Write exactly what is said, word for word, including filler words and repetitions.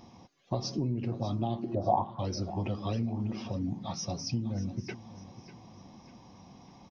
Fast unmittelbar nach ihrer Abreise wurde Raimund von Assassinen getötet.